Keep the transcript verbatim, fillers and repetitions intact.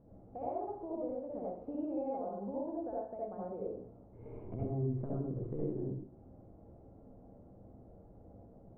And the school district has keyed in on who the suspect might be. And some of the students